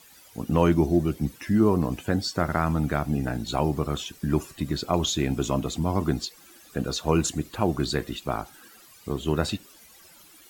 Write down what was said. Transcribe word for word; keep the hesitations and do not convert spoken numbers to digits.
und neu gehobelten Türen und Fensterrahmen gaben ihnen ein sauberes, luftiges Aussehen, besonders morgens, wenn das Holz mit Tau gesättigt war, so dass sie